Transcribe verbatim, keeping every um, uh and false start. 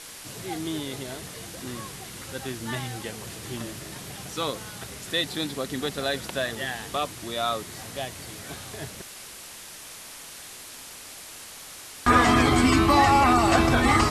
Me here. Mm. That is main game opinion. So, stay tuned for Kimbeta Lifestyle. Yeah. Pap, we out. Got you.